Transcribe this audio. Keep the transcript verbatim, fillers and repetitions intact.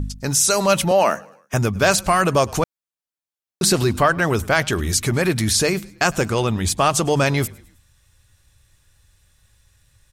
and so much more. And the best part about Quince, exclusively partner with factories committed to safe, ethical, and responsible manufacturing.